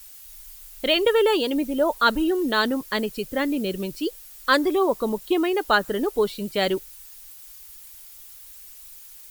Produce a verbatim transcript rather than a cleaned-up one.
రెండువేల ఎనిమిదిలో అభియుమ్ నానుమ్ అనే చిత్రాన్ని నిర్మించి, అందులో ఒక ముఖ్యమైన పాత్రను పోషించారు.